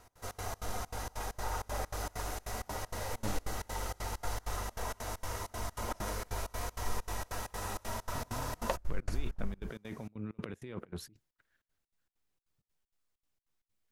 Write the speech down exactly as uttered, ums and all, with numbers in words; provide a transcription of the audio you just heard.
Pues sí, también depende de cómo uno lo perciba, pero sí.